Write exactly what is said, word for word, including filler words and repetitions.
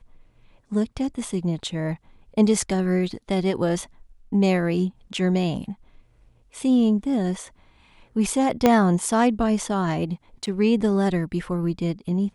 looked at the signature and discovered that it was Mary Germain. Seeing this, we sat down side by side to read the letter before we did anything